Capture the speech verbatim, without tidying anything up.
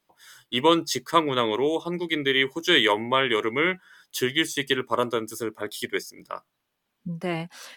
이번 직항 운항으로 한국인들이 호주의 연말 여름을 즐길 수 있기를 바란다는 뜻을 밝히기도 했습니다. 네,